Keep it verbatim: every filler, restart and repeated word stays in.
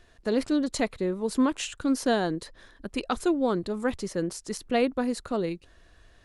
The little detective was much concerned at the utter want of reticence displayed by his colleague.